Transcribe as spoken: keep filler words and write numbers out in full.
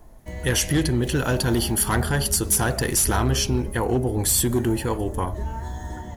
Er spielt im mittelalterlichen Frankreich zur Zeit der islamischen Eroberungszüge durch Europa.